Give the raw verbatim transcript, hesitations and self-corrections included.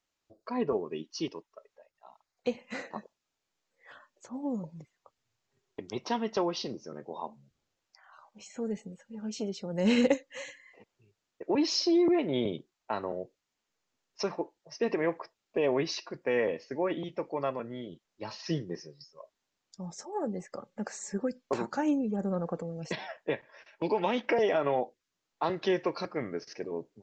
北海道でいちい取ったみたいえ、な。多分そうなんですか。えめちゃめちゃ美味しいんですよね、ご飯も。美味しそうですね。それ美味しいでしょうね。で美味しい上に、あの、そういうホホスピタリティも良くて、美味しくて、すごいいいとこなのに、安いんですよ、実は。あ、そうなんですか。なんかすごい僕、高い宿なのかと思いました。いや、僕毎回、あの、アンケート書くんですけど、